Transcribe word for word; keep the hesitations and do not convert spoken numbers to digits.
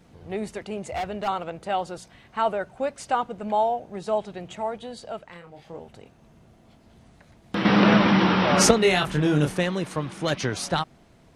News thirteen's Evan Donovan tells us how their quick stop at the mall resulted in charges of animal cruelty. Sunday afternoon, a family from Fletcher stopped